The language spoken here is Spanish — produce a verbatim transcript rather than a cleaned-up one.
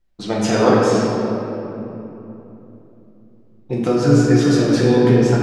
los vencedores. Entonces, eso se me hace muy interesante.